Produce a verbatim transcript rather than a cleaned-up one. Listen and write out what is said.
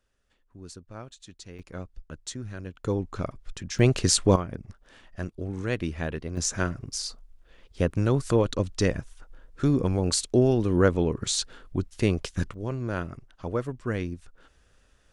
who was about to take up a two-handed gold cup to drink his wine, and already had it in his hands. He had no thought of death. Who amongst all the revellers would think that one man, however brave,